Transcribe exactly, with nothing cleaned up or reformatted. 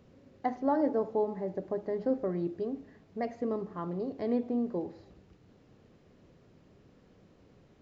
as long as the home has the potential for reaping maximum harmony anything goes